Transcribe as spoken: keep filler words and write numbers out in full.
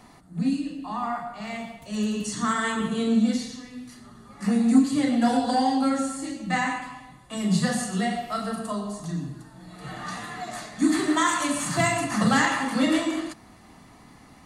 We are at a time in history when you can no longer sit back and just let other folks do. You cannot expect black women